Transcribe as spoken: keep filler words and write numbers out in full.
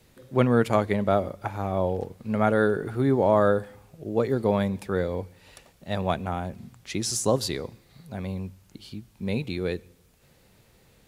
when we were talking about how no matter who you are, what you're going through, and whatnot, Jesus loves you. I mean, he made you. It